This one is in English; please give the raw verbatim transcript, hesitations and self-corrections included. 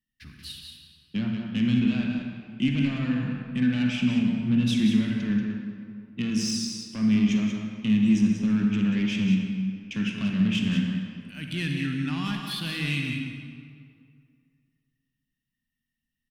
Yeah, amen to that. Even our international ministry director is from Asia, and he's a third generation church planter missionary. Again, you're not saying